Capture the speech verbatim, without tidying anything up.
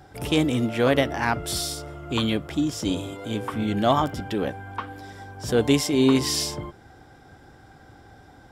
can enjoy that apps in your P C if you know how to do it. So this is